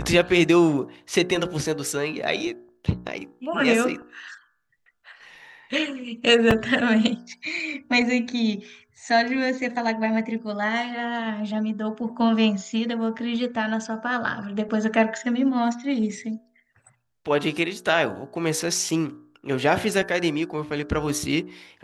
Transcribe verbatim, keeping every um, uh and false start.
tu já perdeu setenta por cento do sangue, aí, aí Morreu. Nessa aí. Exatamente. Mas aqui, só de você falar que vai matricular, já, já me dou por convencida, eu vou acreditar na sua palavra. Depois eu quero que você me mostre isso, hein? Pode acreditar, eu vou começar sim. Eu já fiz academia, como eu falei pra você.